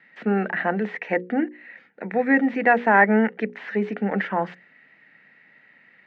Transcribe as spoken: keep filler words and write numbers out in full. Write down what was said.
Handelsketten. Wo würden Sie da sagen, gibt es Risiken und Chancen?